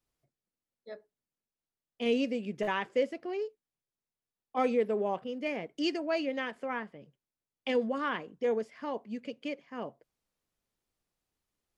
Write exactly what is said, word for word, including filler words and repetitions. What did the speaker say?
Yep. And either you die physically or you're the walking dead. Either way, you're not thriving. And why? There was help. You could get help.